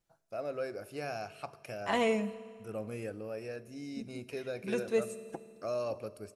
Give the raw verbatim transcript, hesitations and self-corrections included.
فاهمة اللي هو يبقى فيها حبكة ايوه. درامية، اللي هو يا ديني كده بلوت كده فاهم. تويست. اه بلوت تويست.